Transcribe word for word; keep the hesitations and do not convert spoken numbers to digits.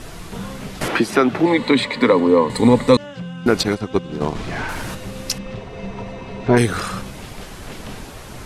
비싼 폭립도 시키더라고요. 돈 없다고 날 제가 샀거든요. 이야. 아이고.